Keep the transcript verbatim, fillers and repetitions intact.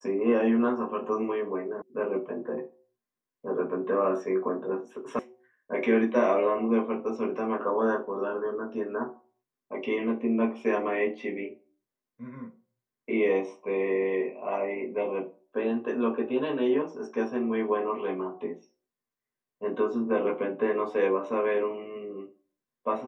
Sí, hay unas ofertas muy buenas. De repente, de repente vas y encuentras. Aquí ahorita, hablando de ofertas, ahorita me acabo de acordar de una tienda. Aquí hay una tienda que se llama H E B. Ujú. Y este, hay de repente, lo que tienen ellos es que hacen muy buenos remates. Entonces de repente, no sé, vas a ver un, vas